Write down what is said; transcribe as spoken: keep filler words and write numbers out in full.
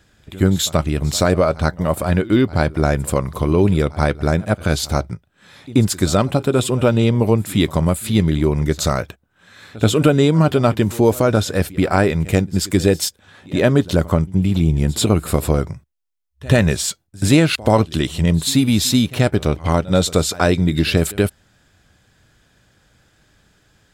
jüngst nach ihren Cyberattacken auf eine Ölpipeline von Colonial Pipeline erpresst hatten. Insgesamt hatte das Unternehmen rund vier Komma vier Millionen gezahlt. Das Unternehmen hatte nach dem Vorfall das F B I in Kenntnis gesetzt, die Ermittler konnten die Linien zurückverfolgen. Tennis. Sehr sportlich nimmt C V C Capital Partners das eigene Geschäft der